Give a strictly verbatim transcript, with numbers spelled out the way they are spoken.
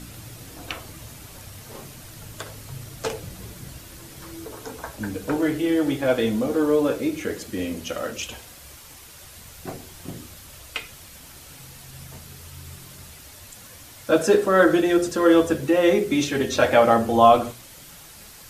And over here we have a Motorola Atrix being charged. That's it for our video tutorial today. Be sure to check out our blog